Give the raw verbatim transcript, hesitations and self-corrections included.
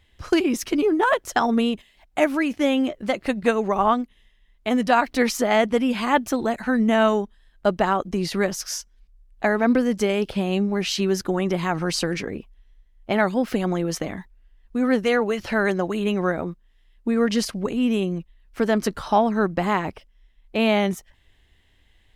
please, can you not tell me everything that could go wrong? And the doctor said that he had to let her know about these risks. I remember the day came where she was going to have her surgery, and our whole family was there. We were there with her in the waiting room. We were just waiting for them to call her back. And